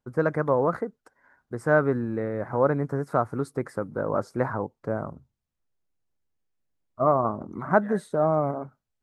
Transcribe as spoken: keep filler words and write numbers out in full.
قلت لك هبقى واخد بسبب الحوار ان انت تدفع فلوس تكسب ده واسلحه وبتاع. اه محدش اه